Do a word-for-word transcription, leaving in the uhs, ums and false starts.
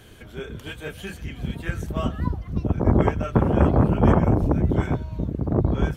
Także życzę wszystkim zwycięstwa, ale tylko jedna drużyna może wygrać. Także to jest